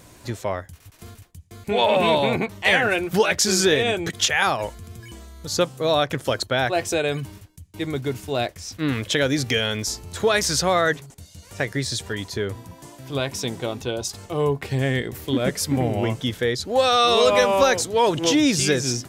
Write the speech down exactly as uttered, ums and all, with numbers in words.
Too far. Whoa! Aaron flexes in. Ka-chow. What's up? Oh, I can flex back. Flex at him. Give him a good flex. Hmm, check out these guns. Twice as hard. Attack Grease is for you too. Flexing contest. Okay, flex more. Winky face. Whoa, Whoa, look at him flex. Whoa, Whoa Jesus. Jesus.